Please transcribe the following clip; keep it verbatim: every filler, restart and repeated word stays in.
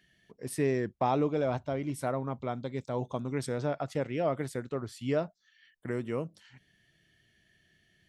ese palo que le va a estabilizar a una planta que está buscando crecer hacia, hacia arriba, va a crecer torcida, creo yo.